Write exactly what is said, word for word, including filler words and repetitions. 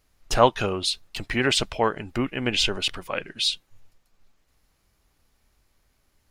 Telcos, computer support and boot image service providers.